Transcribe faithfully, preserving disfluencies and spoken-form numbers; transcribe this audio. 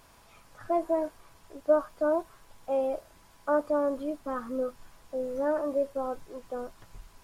Très important et entendu par nos indépendants.